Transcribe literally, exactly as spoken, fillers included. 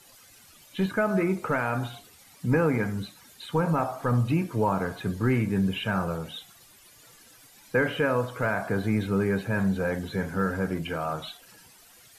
She's come to eat crabs. Millions swim up from deep water to breed in the shallows. Their shells crack as easily as hen's eggs in her heavy jaws.